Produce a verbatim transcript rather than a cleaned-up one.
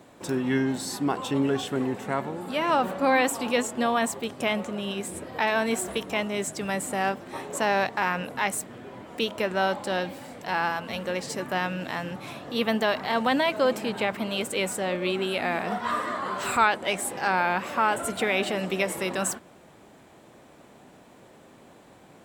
To use much English when you travel? Yeah, of course, because no one speaks Cantonese. I only speak Cantonese to myself, so um, I speak a lot of um, English to them. And even though uh, when I go to Japanese, it's a really uh, hard, ex- uh, hard situation because they don't speak